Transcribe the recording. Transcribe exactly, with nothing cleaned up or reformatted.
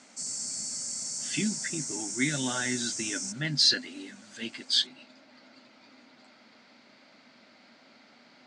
Few people realize the immensity of vacancy.